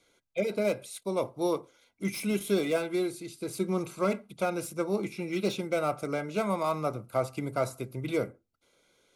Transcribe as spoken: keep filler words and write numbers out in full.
Evet, evet, psikolog bu üçlüsü, yani birisi işte Sigmund Freud, bir tanesi de bu, üçüncüyü de şimdi ben hatırlayamayacağım ama anladım. Kas, kimi kastettim biliyorum.